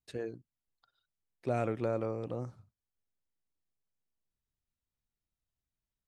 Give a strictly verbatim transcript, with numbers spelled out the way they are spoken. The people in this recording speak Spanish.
Sí, claro, claro, ¿verdad?